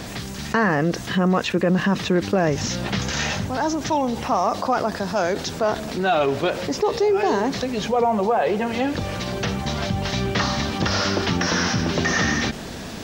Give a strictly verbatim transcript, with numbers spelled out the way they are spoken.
and how much we're going to have to replace. Well, it hasn't fallen apart quite like I hoped, but... No, but... It's not doing bad. I think it's well on the way, don't you?